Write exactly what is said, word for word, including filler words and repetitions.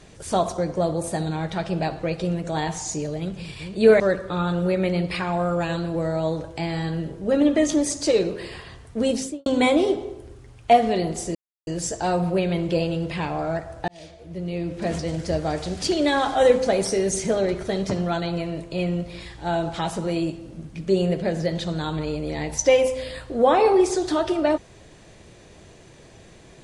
Salzburg Global Seminar talking about breaking the glass ceiling. Mm-hmm. You're an expert on women in power around the world and women in business too. We've seen many evidences of women gaining power. Uh, the new president of Argentina, other places, Hillary Clinton running in, in um, possibly being the presidential nominee in the United States. Why are we still talking about